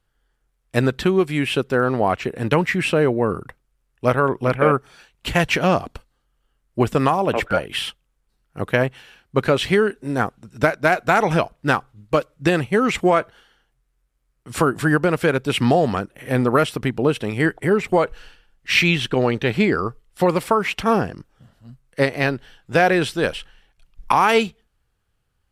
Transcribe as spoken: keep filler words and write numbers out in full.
And the two of you sit there and watch it, and don't you say a word. Let her let okay. her catch up with the knowledge okay. base, okay? Because here now that that that'll help. Now, but then here's what, for for your benefit at this moment, and the rest of the people listening, here here's what she's going to hear for the first time, mm-hmm. and, and that is this: I